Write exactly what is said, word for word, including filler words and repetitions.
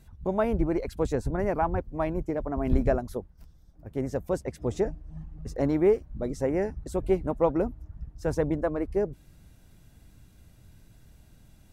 pemain diberi exposure. Sebenarnya ramai pemain ni tidak pernah main liga langsung. Okay, this is the first exposure. It's anyway, bagi saya, it's okay, no problem. So, saya bintang mereka.